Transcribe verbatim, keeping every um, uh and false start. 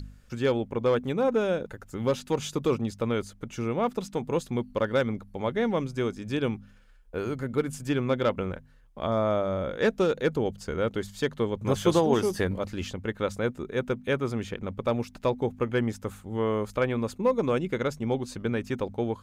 Дьяволу продавать не надо, как-то ваше творчество тоже не становится под чужим авторством, просто мы программинг помогаем вам сделать и делим, как говорится, делим награбленное. А, это, это опция, да, то есть все, кто вот нас сейчас слушают, отлично, прекрасно, это, это, это замечательно, потому что толковых программистов в, в стране у нас много, но они как раз не могут себе найти толковых